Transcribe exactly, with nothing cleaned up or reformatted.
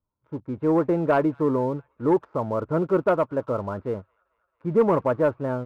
चुकीचे वटेन गाडी चलोवन लोक समर्थन करतात आपल्या कर्माचें. कितें म्हणपाचें असल्यांक?